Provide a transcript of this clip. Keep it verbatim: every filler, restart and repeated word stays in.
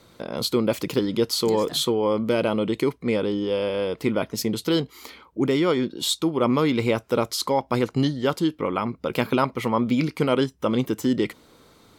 en stund efter kriget så, så började den att dyka upp mer i tillverkningsindustrin. Och det gör ju stora möjligheter att skapa helt nya typer av lampor. Kanske lampor som man vill kunna rita men inte tidigare.